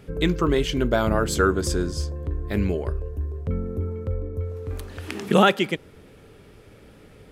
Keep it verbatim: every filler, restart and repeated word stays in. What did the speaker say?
information about our services, and more. If you like, you can